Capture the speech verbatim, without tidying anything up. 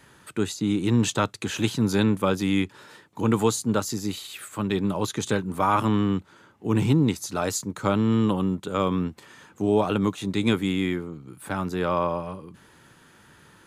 durch die Innenstadt geschlichen sind, weil sie im Grunde wussten, dass sie sich von den ausgestellten Waren ohnehin nichts leisten können und ähm, wo alle möglichen Dinge wie Fernseher,